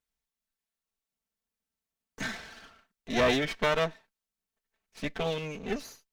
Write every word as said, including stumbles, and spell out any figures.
E aí os caras ficam nisso.